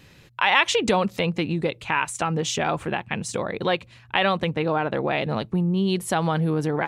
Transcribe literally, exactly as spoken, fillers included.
I actually don't think that you get cast on this show for that kind of story. Like, I don't think they go out of their way and they're like, we need someone who was arrested